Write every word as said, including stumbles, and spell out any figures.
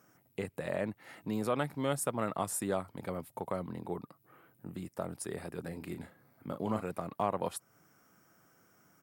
eteen. Niin se on ehkä myös semmoinen asia, mikä me koko ajan niin kuin viittaa nyt siihen, että jotenkin me unohdetaan arvostaa